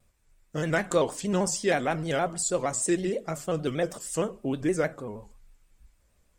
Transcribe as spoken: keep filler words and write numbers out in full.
Un accord financier à l'amiable sera scellé afin de mettre fin au désaccord.